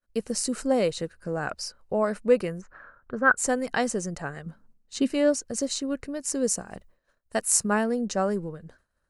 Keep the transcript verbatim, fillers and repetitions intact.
if the souffle should collapse, or if Wiggins does not send the ices in time. She feels as if she would commit suicide, that smiling, jolly woman.